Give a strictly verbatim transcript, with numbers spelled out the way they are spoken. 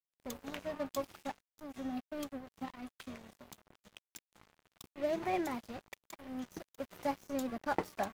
So these are the books that, these are my three books that I've chosen. Rainbow Magic, and it's Destiny the Pop Star.